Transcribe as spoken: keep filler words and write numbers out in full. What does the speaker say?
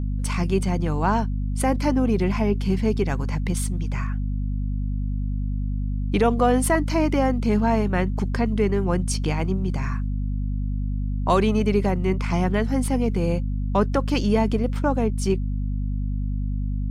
자기 자녀와 산타놀이를 할 계획이라고 답했습니다. 이런 건 산타에 대한 대화에만 국한되는 원칙이 아닙니다. 어린이들이 갖는 다양한 환상에 대해 어떻게 이야기를 풀어갈지